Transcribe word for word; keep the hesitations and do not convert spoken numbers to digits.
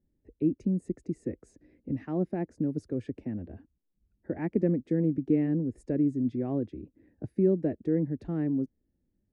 to eighteen sixty-six in Halifax, Nova Scotia, Canada. Her academic journey began with studies in geology, a field that during her time was